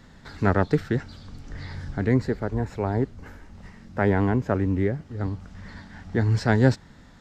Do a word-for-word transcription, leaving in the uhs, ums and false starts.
naratif ya, ada yang sifatnya slide, tayangan salin dia yang yang saya